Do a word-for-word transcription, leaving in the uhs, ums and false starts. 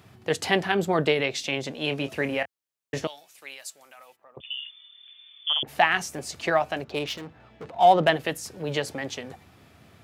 There's ten times more data exchange in E N V three D S original three D S one point oh protocol. Fast and secure authentication with all the benefits we just mentioned.